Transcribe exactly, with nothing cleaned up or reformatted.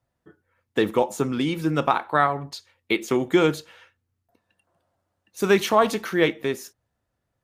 They've got some leaves in the background. It's all good. So they try to create this